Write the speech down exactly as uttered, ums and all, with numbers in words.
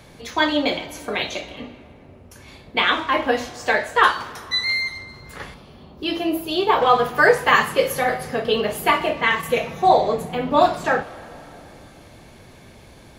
twenty minutes for my chicken. Now I push start stop. You can see that while the first basket starts cooking, the second basket holds and won't start.